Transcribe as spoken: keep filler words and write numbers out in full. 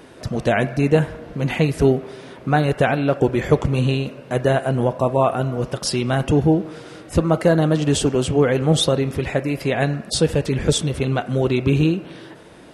متعددة من حيث ما يتعلق بحكمه أداء وقضاء وتقسيماته. ثم كان مجلس الأسبوع المنصرم في الحديث عن صفة الحسن في المأمور به